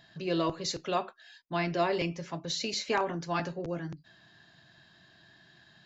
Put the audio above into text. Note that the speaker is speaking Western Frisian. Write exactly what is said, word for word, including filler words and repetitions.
biologyske klok mei in deilingte fan persiis fjouwerentweintich oeren.